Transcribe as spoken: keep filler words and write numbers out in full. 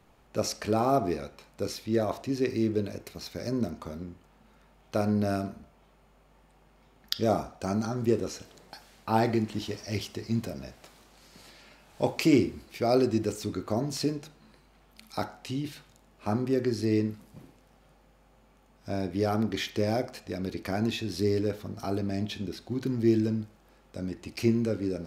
dass klar wird, dass wir auf dieser Ebene etwas verändern können, dann, äh, ja, dann haben wir das eigentliche, echte Internet. Okay, für alle, die dazu gekommen sind, aktiv haben wir gesehen, äh, wir haben gestärkt die amerikanische Seele von allen Menschen des guten Willens, damit die Kinder wieder